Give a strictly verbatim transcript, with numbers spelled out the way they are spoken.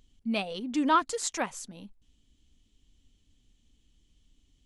Nay, do not distress me.